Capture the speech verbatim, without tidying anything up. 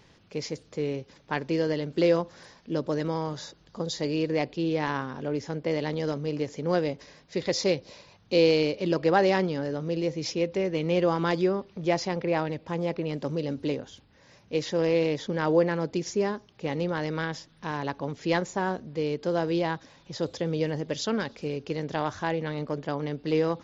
que es este partido del empleo, lo podemos conseguir de aquí a, al horizonte del año dos mil diecinueve. Fíjese, eh, en lo que va de año, de dos mil diecisiete, de enero a mayo, ya se han creado en España quinientos mil empleos. Eso es una buena noticia que anima además a la confianza de todavía esos tres millones de personas que quieren trabajar y no han encontrado un empleo